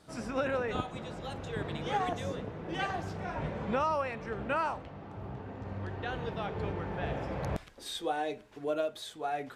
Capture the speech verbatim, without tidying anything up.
This is literally... I thought we just left Germany. Yes. What are we doing? Yes! No, Andrew, no! We're done with Oktoberfest. Swag, what up, swag?